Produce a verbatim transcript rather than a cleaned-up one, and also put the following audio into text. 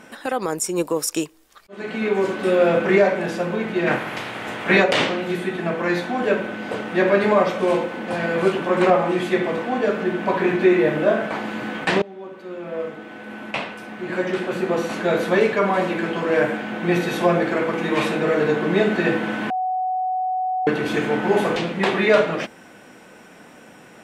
Роман Синеговский. Такие вот э, приятные события, приятно, что они действительно происходят. Я понимаю, что э, в эту программу не все подходят по критериям, да. Но вот э, и хочу спасибо сказать своей команде, которая вместе с вами кропотливо собирали документы в этих всех вопросах. Мне приятно, что